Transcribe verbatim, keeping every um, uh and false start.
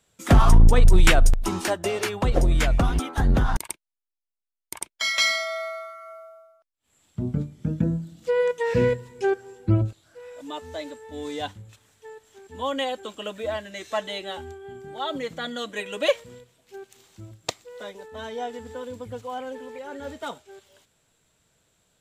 Way uyab, kinsa diri way uyab. Kamatay nga puya. Mo na itong kalubian na ipade nga. Wam ni tano breg lubi. Tay nga taya, bitaw rin pagkakuaran ng kalubian na bitaw.